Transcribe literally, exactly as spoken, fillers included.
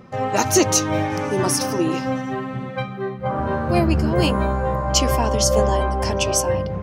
That's it! We must flee. Where are we going? To your father's villa in the countryside.